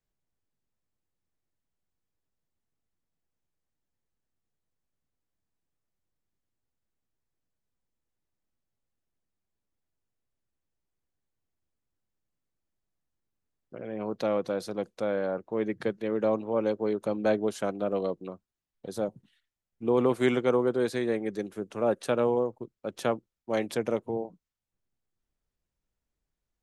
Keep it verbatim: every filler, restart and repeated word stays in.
नहीं नहीं, होता है होता है, ऐसा लगता है यार, कोई दिक्कत नहीं, अभी डाउनफॉल है, कोई कमबैक बहुत शानदार होगा अपना। ऐसा लो लो फील करोगे तो ऐसे ही जाएंगे दिन, फिर थोड़ा अच्छा रहो, कुछ अच्छा माइंडसेट रखो।